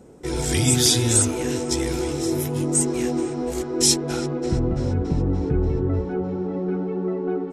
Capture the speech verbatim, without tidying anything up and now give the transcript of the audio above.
Wizja.